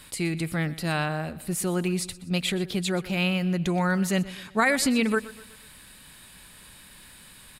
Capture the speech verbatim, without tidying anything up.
to different uh, facilities to make sure the kids are okay in the dorms. And Ryerson University